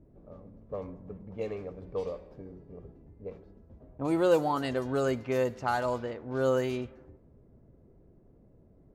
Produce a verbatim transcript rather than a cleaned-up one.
um, from the beginning of his build-up to you know, the games. And we really wanted a really good title that really